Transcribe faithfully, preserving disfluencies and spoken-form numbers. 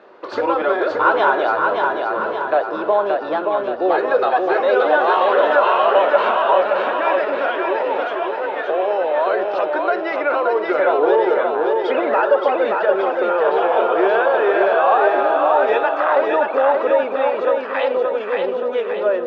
졸업이라고요? 아니 아니 아니 아니 아니. 그러니까 이번이 이 학년이고 말려 남았어요. 다 끝난 얘기를 하러 온 줄 알고. 지금 마덕과도 입장이었어요. 예, 예. 아, 얘가 다 해놓고 그레이드레이션 다 해놓고 이게 무슨 얘기인가 했는데.